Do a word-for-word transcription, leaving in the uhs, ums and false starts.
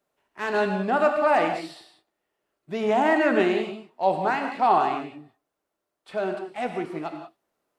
and another place, the enemy of mankind turned everything up,